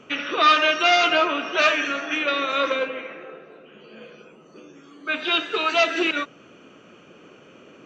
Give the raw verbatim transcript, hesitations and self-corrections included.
خاندان حسین رو بیاورید به چه صورتی